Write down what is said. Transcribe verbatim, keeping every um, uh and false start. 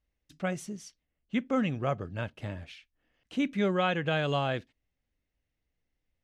prices, you're burning rubber, not cash. Keep your ride or die alive